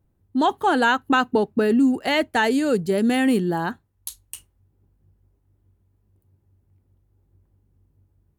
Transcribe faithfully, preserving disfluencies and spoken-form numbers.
mọ́kànlá papọ̀ pẹ̀lú ẹẹ́ta yóò jẹ́ mẹ́rìnlá.